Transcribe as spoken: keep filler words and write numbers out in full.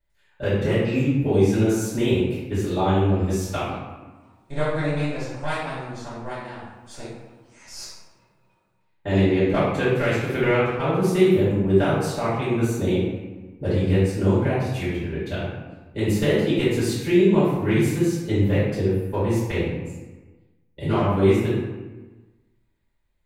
A deadly poisonous snake is lying on his stomach. You don't really mean there's a right line on your stomach right now. Say, yes. An Indian doctor tries to figure out how to save him without startling the snake, but he gets no gratitude in return. Instead, he gets a stream of racist invective for his pains. In odd ways, the